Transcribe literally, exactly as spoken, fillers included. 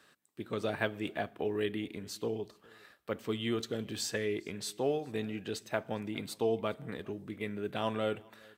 because I have the app already installed. But for you, it's going to say install, then you just tap on the install button, it will begin the download.